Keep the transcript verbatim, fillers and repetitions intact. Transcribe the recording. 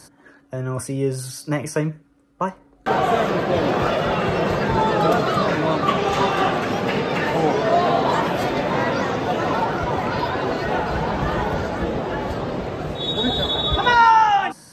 and I'll see you next time. Bye.